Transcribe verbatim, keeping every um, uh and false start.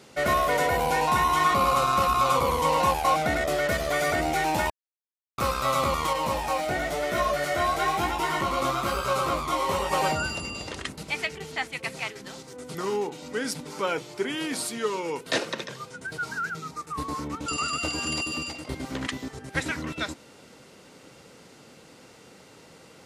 ¿Es el crustáceo cascarudo? No, es Patricio.